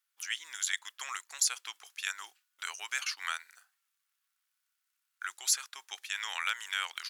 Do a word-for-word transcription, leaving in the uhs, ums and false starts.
Aujourd'hui, nous écoutons le concerto pour piano de Robert Schumann. Le concerto pour piano en la mineur de